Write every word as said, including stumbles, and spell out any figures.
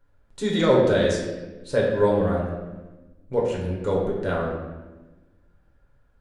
"To the old days," said Romoran, watching him gulp it down.